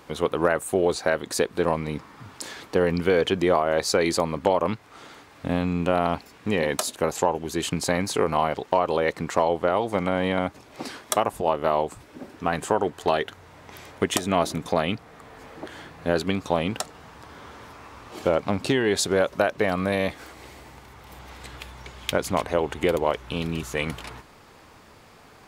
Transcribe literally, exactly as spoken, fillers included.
is what the RAV fours have, except they're on the they're inverted. The I O C's on the bottom, and uh, yeah, it's got a throttle position sensor, an idle, idle air control valve, and a uh, butterfly valve main throttle plate, which is nice and clean. It has been cleaned, but I'm curious about that down there. That's not held together by anything.